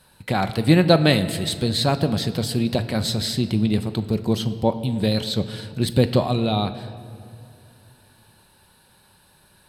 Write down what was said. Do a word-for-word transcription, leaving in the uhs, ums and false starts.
carte. Viene da Memphis, pensate, ma si è trasferita a Kansas City, quindi ha fatto un percorso un po' inverso rispetto alla